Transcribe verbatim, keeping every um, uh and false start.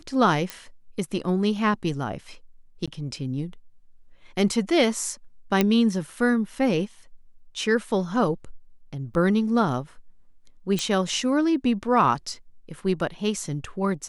life is the only happy life," he continued, "and to this, by means of firm faith, cheerful hope, and burning love, we shall surely be brought if we but hasten towards